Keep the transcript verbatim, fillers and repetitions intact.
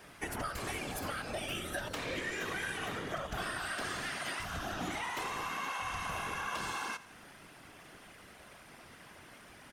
It's my knees, my knees. You will provide. Yeah.